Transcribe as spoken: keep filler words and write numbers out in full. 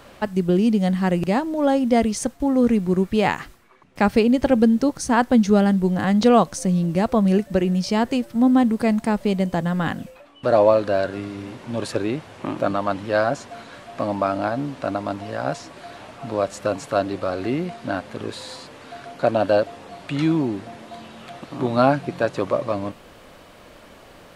dapat dibeli dengan harga mulai dari sepuluh ribu rupiah. Kafe ini terbentuk saat penjualan bunga anjlok sehingga pemilik berinisiatif memadukan kafe dan tanaman. Berawal dari nursery, tanaman hias, pengembangan tanaman hias, buat stand-stand di Bali. Nah terus karena ada piu bunga kita coba bangun.